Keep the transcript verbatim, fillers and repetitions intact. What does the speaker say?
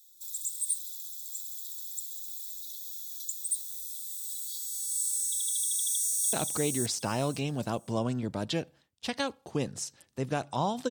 To upgrade your style game without blowing your budget? Check out Quince. They've got all the